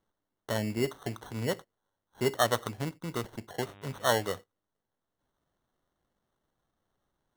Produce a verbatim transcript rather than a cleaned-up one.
Dein Weg funktioniert, führt aber von hinten durch die Brust ins Auge.